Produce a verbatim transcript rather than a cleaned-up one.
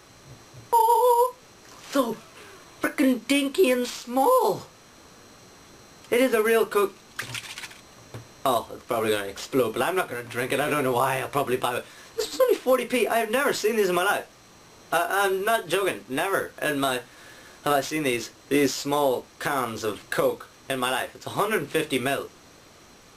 Oh, so frickin' dinky and small. It is a real Coke. Oh, it's probably going to explode, but I'm not going to drink it. I don't know why. I'll probably buy it. This was only forty p. I have never seen these in my life. Uh, I'm not joking. Never in my have I seen these these small cans of Coke in my life. It's one hundred fifty mil.